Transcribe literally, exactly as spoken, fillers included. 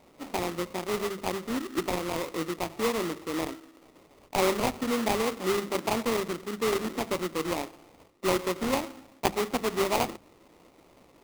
para el desarrollo infantil y para la educación emocional. Además, tiene un valor muy importante desde el punto de vista territorial. La utopía apuesta por llevar